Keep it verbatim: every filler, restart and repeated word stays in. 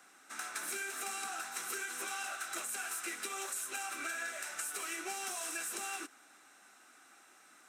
Випад, випад, козацький дух з нами, стоїмо, не зламаємо.